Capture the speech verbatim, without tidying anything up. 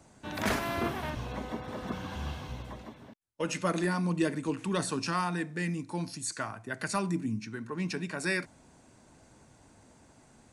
Oggi parliamo di agricoltura sociale e beni confiscati. A Casal di Principe, in provincia di Caserta,